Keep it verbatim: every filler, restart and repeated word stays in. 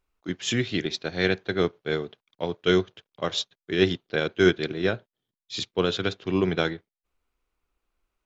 Kui psüühiliste häiretega õppejõud, autojuht, arst või ehitaja tööd ei leia, siis pole sellest hullu midagi.